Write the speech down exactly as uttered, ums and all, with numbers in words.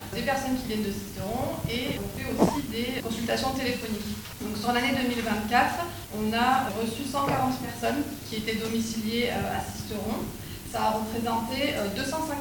des personnes qui viennent de Sisteron et on fait aussi des consultations téléphoniques. Donc sur l'année deux mille vingt-quatre, on a reçu cent quarante personnes qui étaient domiciliées à Sisteron. Ça a représenté deux cent cinquante